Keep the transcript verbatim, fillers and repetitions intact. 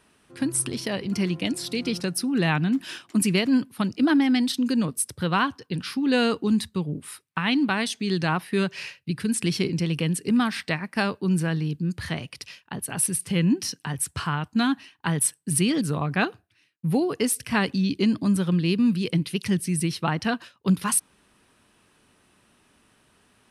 künstlicher Intelligenz stetig dazulernen und sie werden von immer mehr Menschen genutzt, privat, in Schule und Beruf. Ein Beispiel dafür, wie künstliche Intelligenz immer stärker unser Leben prägt. Als Assistent, als Partner, als Seelsorger. Wo ist K I in unserem Leben? Wie entwickelt sie sich weiter? Und was